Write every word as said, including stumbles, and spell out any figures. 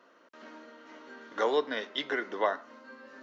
голодные игры два